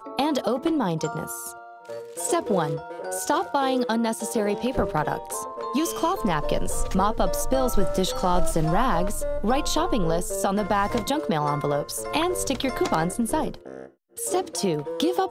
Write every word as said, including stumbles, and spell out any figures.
and open-mindedness. Step one. Stop buying unnecessary paper products. Use cloth napkins, mop up spills with dishcloths and rags, write shopping lists on the back of junk mail envelopes, and stick your coupons inside. Step two. Give up